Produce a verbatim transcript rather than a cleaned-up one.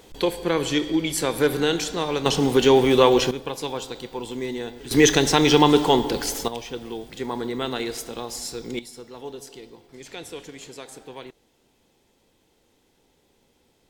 To wprawdzie ulica wewnętrzna, ale naszemu wydziałowi udało się wypracować takie porozumienie z mieszkańcami, że mamy kontekst na osiedlu, gdzie mamy Niemena, jest teraz miejsce dla Wodeckiego. Mieszkańcy oczywiście zaakceptowali.